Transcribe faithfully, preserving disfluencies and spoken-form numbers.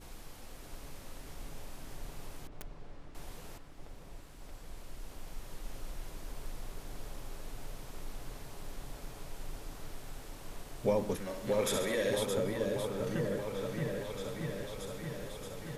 Wow, pues no, no lo sabía, eso, sabía, eso, sabía, eso, sabía, eso, sabía, eso, sabía, eso, sabía.